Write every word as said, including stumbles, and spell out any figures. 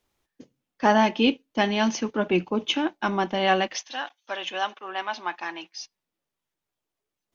Cada equip tenia el seu propi cotxe amb material extra per ajudar en problemes mecànics.